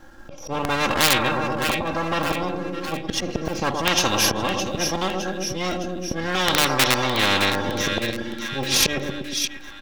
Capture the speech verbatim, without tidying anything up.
Formalar aynı. Şimdi adamlar bunu çok bir şekilde satmaya çalışıyorlar. Ve bunu bir ünlü olan birinin yani. O kişi